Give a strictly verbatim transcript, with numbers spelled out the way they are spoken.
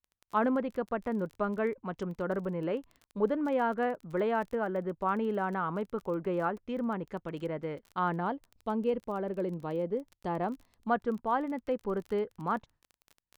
அனுமதிக்கப்பட்ட நுட்பங்கள் மற்றும் தொடர்பு நிலை முதன்மையாக விளையாட்டு அல்லது பாணியிலான அமைப்புக் கொள்கையால் தீர்மானிக்கப்படுகிறது, ஆனால் பங்கேற்பாளர்களின் வயது, தரம் மற்றும் பாலினத்தைப் பொறுத்து மாற்றப்படலாம்.